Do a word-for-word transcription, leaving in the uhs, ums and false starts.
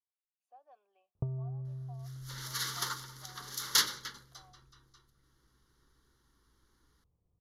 Suddenly, one of the hawks went down and